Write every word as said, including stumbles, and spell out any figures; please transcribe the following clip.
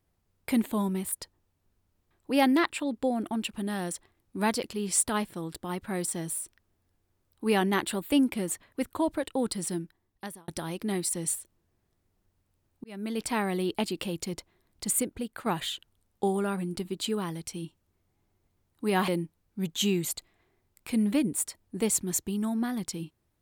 Conformist. We are natural-born entrepreneurs, radically stifled by process. We are natural thinkers with corporate autism as our diagnosis. We are militarily educated to simply crush all our individuality. We are reduced, convinced this must be normality.